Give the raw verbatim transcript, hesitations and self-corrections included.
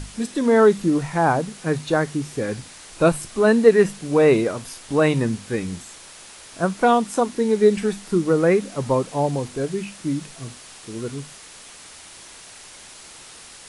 Mister Merrithew had, as Jackie said, the splendidest way of splainin' things, and found something of interest to relate about almost every street of the little